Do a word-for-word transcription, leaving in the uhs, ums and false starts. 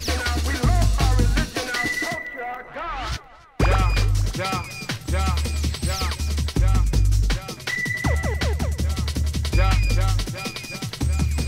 We love our religion, our culture, our God. Yeah, yeah, yeah, yeah, yeah, yeah, yeah, yeah, yeah, yeah.